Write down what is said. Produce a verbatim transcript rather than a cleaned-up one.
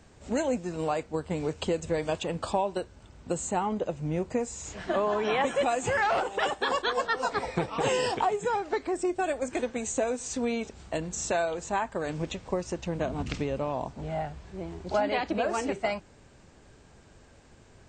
really didn't like working with kids very much and called it the sound of mucus. Oh, yes, because it's true. I saw it because he thought it was going to be so sweet and so saccharine, which, of course, it turned out not to be at all. Yeah. yeah. It well, turned out to be wonderful.